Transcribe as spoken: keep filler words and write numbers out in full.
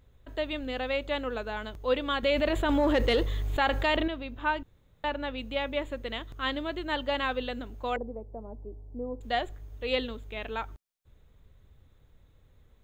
കർത്തവ്യം നിറവേറ്റാനുള്ളതാണ്. ഒരു മതേതര സമൂഹത്തിൽ സർക്കാരിന് വിഭാഗീകരണ വിദ്യാഭ്യാസത്തിന് അനുമതി നൽകാനാവില്ലെന്നും കോടതി വ്യക്തമാക്കി. News desk, real news Kerala.